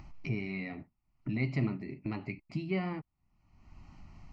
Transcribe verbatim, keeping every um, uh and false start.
eh, leche, mante- mantequilla,